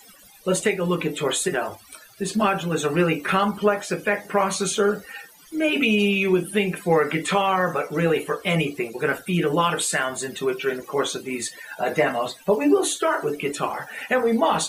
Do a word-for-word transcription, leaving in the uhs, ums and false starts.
Let's take a look at Torcido. This module is a really complex effect processor. Maybe you would think for a guitar, but really for anything. We're going to feed a lot of sounds into it during the course of these uh, demos. But we will start with guitar, and we must